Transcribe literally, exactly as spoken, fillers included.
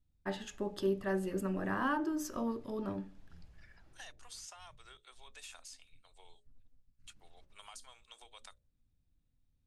Acha, tipo, ok trazer os namorados ou, ou não? É, pro sábado eu eu vou deixar assim. Não vou. Tipo, vou- no máximo eu não vou botar